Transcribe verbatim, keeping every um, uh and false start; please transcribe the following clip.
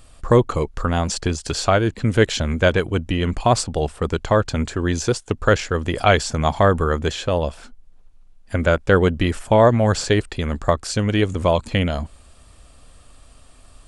Procope pronounced his decided conviction that it would be impossible for the tartan to resist the pressure of the ice in the harbor of the Shelif, and that there would be far more safety in the proximity of the volcano.